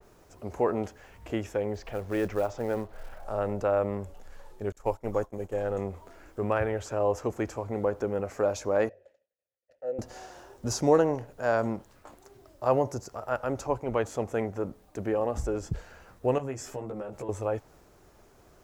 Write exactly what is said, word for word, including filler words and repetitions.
important key things, kind of readdressing them, and um, you know, talking about them again and reminding ourselves, hopefully talking about them in a fresh way. And this morning, um, I wanted to, I, I'm talking about something that, to be honest, is one of these fundamentals that I